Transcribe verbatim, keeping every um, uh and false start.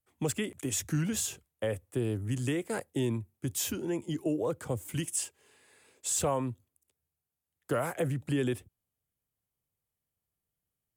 Måske det skyldes, at øh, vi lægger en betydning i ordet konflikt, som gør, at vi bliver lidt